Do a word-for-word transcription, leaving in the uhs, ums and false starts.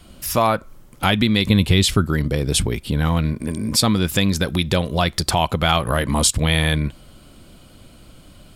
thought I'd be making a case for Green Bay this week, you know, and, and some of the things that we don't like to talk about, right? Must win.